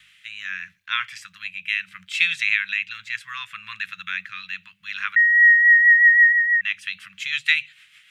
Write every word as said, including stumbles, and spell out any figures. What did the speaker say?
the uh, Artist of the Week again from Tuesday here in Late Lunch. Yes, we're off on Monday for the bank holiday, but we'll have it next week from Tuesday.